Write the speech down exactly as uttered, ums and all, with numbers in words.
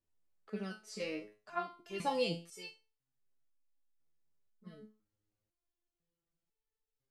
그렇지. 강, 개성이 있지. 음.